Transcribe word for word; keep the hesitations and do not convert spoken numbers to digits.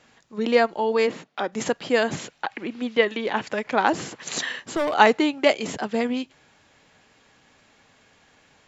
William always uh, disappears uh, immediately after class. So I think that is a very